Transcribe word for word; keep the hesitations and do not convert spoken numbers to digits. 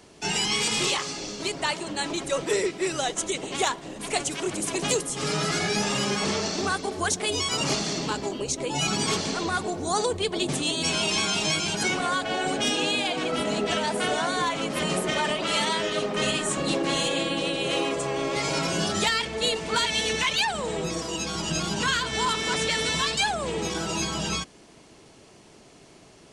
Я летаю на метелочке. Я скачу, крутюсь, вертюсь. Могу кошкой, могу мышкой, могу голубем лететь. Могу девицей, красавицей, с парнями песни петь. Ярким пламенем горю, кого по свету мою.